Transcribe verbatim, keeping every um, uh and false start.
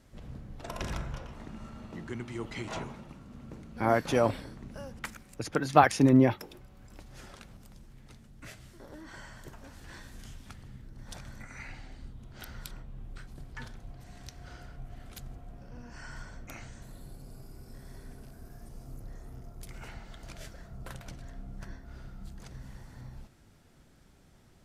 You're gonna be okay, Jill. All right, Jill. Let's put this vaccine in you.